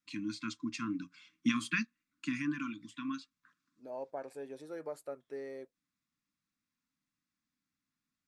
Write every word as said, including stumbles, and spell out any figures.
que uno está escuchando. ¿Y a usted qué género le gusta más? No, parce, yo sí soy bastante